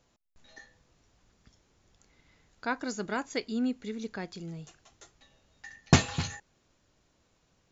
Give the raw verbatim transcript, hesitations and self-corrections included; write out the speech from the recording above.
как разобраться ими привлекательной